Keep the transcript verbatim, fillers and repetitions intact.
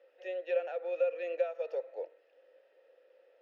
تنجرا أبو ذر غافتك